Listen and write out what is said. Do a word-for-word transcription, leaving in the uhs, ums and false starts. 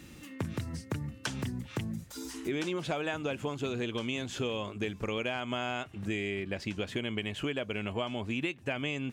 Y venimos hablando, Alfonso, desde el comienzo del programa de la situación en Venezuela, pero nos vamos directamente